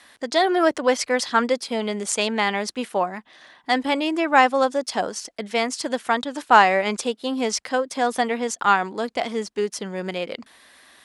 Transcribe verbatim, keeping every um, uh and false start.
The gentleman with the whiskers hummed a tune in the same manner as before, and pending the arrival of the toast, advanced to the front of the fire and taking his coat tails under his arm, looked at his boots and ruminated.